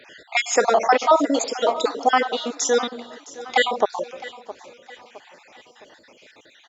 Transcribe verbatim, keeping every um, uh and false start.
It's about forty-four minutes to walk to Kwan Im Tsum Temple.